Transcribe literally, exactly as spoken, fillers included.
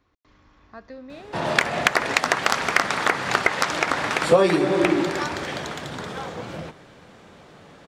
А ты умеешь? Свои.